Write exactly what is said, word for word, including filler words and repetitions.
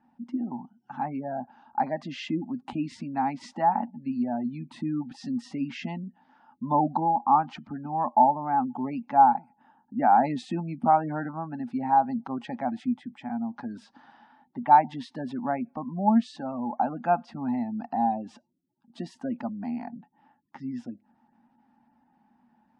I do. I uh, I got to shoot with Casey Neistat, the uh, YouTube sensation, mogul, entrepreneur, all-around great guy. Yeah, I assume you probably heard of him, and if you haven't, go check out his YouTube channel, because the guy just does it right. But more so, I look up to him as just like a man, because he's like,